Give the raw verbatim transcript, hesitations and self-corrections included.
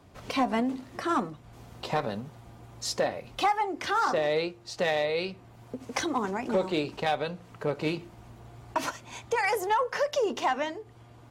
Kevin, come. Kevin, stay. Kevin, come. Stay, stay. Come on, right now. Cookie, Kevin, cookie. There is no cookie, Kevin.